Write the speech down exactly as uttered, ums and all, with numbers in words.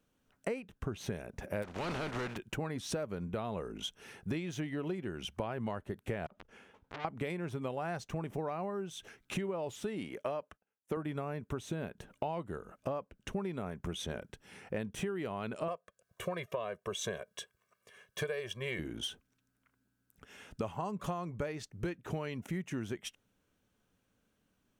eight percent at one hundred twenty-seven dollars. These are your leaders by market cap. Top gainers in the last twenty-four hours, Q L C up thirty-nine percent, Augur up twenty-nine percent, and Tyrion up twenty-five percent. Today's news. The Hong Kong-based Bitcoin futures exchange